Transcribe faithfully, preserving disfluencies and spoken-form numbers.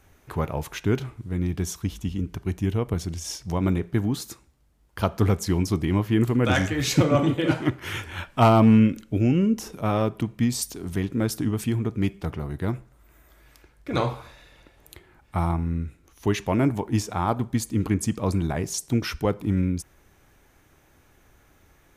Card aufgestellt, wenn ich das richtig interpretiert habe. Also das war mir nicht bewusst. Gratulation zu dem auf jeden Fall mal. Danke, ist schon am mehr. ähm, und äh, du bist Weltmeister über vierhundert Meter, glaube ich, gell? Genau. Ähm, voll spannend ist auch, du bist im Prinzip aus dem Leistungssport im